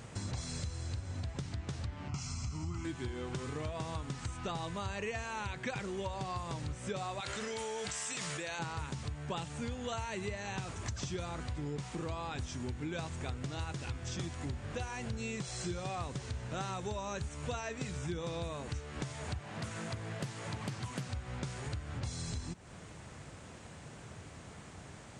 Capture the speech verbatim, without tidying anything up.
Выпив ром, стал моряк орлом, все вокруг себя посылает к черту прочь. В уплёт канатом читку да несет, авось повезет.